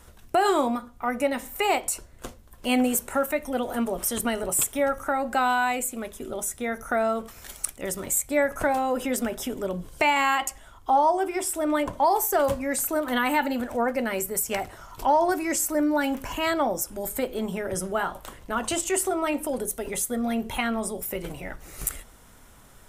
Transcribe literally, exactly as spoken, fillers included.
boom, are gonna fit in these perfect little envelopes. There's my little scarecrow guy. See my cute little scarecrow? There's my scarecrow. Here's my cute little bat. All of your slimline, also your slim, and I haven't even organized this yet, all of your slimline panels will fit in here as well. Not just your slimline foldeds, but your slimline panels will fit in here.